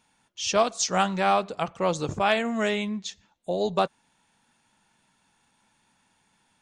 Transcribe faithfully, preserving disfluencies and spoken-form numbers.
Shots rang out across the firing range, all but